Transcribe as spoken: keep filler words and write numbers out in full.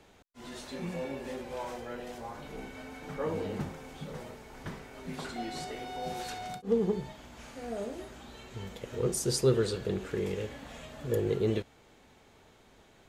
You just do one big long running locking curling. So I used to use staples. Okay, once the slivers have been created, then the individual